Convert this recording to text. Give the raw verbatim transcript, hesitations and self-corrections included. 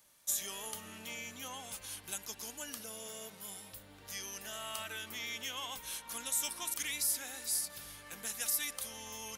Un niño blanco como el lomo de un armiño, con los ojos grises en vez de aceituna.